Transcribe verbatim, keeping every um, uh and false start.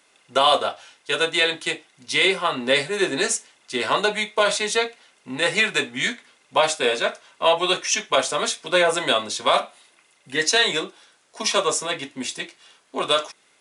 dağda. Ya da diyelim ki Ceyhan Nehri dediniz. Ceyhan da büyük başlayacak. Nehir de büyük başlayacak. Ama burada küçük başlamış. Bu da yazım yanlışı var. Geçen yıl Kuşadası'na gitmiştik. Burada